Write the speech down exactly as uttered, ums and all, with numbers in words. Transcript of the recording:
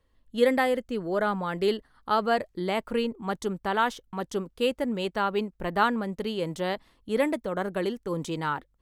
இரண்டாயிரத்து ஓராம் ஆண்டில், அவர் லேக்ரீன் மற்றும் தலாஷ் மற்றும் கேதன் மேத்தாவின் பிரதான் மந்திரி என்ற இரண்டு தொடர்களில் தோன்றினார்.